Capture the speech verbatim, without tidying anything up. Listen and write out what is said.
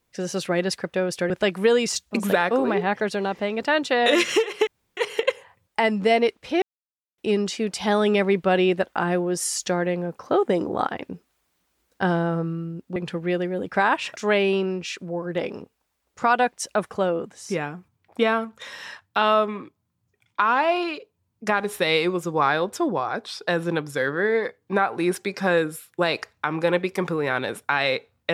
So this is right as crypto started with like really exactly. Like, oh, my hackers are not paying attention. And then it pivoted into telling everybody that I was starting a clothing line. Um, going to really, really crash. Strange wording. Products of clothes. Yeah. Yeah. Um, I gotta say, it was wild to watch as an observer, not least because, like, I'm gonna be completely honest, I